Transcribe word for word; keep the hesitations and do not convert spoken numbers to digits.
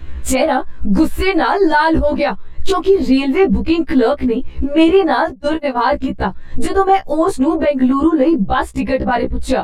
ਚਿਹਰਾ ਗੁੱਸੇ ਨਾਲ ਲਾਲ ਹੋ ਗਿਆ ਕਿਉਂਕਿ ਰੇਲਵੇ ਬੁਕਿੰਗ ਕਲਰਕ ਨੇ ਮੇਰੇ ਨਾਲ ਦੁਰਵਿਵਹਾਰ ਕੀਤਾ ਜਦੋਂ ਮੈਂ ਉਸ ਨੂੰ ਬੈਂਗਲੁਰੂ ਲਈ ਬੱਸ ਟਿਕਟ ਬਾਰੇ ਪੁੱਛਿਆ।